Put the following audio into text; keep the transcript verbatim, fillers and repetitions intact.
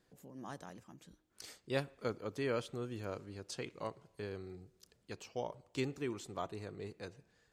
få en meget dejlig fremtid. Ja, og, og det er også noget, vi har, vi har talt om. Øhm, jeg tror, gendrivelsen var det her med, at